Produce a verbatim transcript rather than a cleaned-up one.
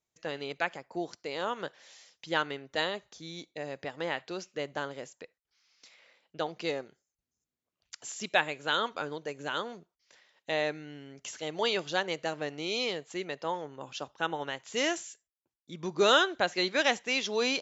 c'est un impact à court terme, puis en même temps qui euh, permet à tous d'être dans le respect. Donc, euh, si par exemple, un autre exemple, euh, qui serait moins urgent d'intervenir, tu sais, mettons, je reprends mon Mathis, il bougonne parce qu'il veut rester jouer